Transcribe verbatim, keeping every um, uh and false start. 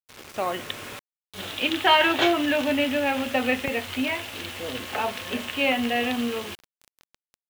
Salt. इन सारों को हम लोगों ने जो है वो तवे पे रख दिया। अब इसके अंदर हम लोग